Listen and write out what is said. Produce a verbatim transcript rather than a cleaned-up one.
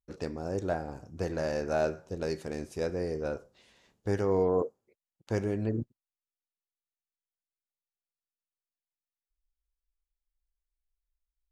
el tema de la, de la edad, de la diferencia de edad. Pero, pero en el,